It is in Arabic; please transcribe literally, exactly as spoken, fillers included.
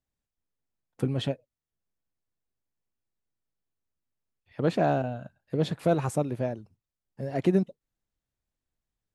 في المشا يا باشا، يا باشا كفايه اللي حصل لي فعلا. اكيد انت.